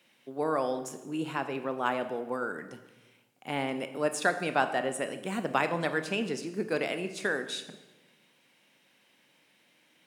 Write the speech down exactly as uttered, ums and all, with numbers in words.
world, we have a reliable word. And what struck me about that is that, like, yeah, the Bible never changes. You could go to any church